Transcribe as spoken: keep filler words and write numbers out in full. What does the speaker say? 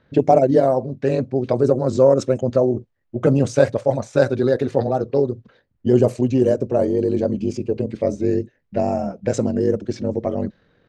eu pararia algum tempo, talvez algumas horas, para encontrar o, o caminho certo, a forma certa de ler aquele formulário todo. E eu já fui direto para ele, ele já me disse que eu tenho que fazer da, dessa maneira, porque senão eu vou pagar um